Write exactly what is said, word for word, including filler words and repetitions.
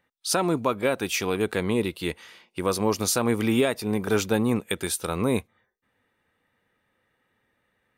Самый богатый человек Америки и, возможно, самый влиятельный гражданин этой страны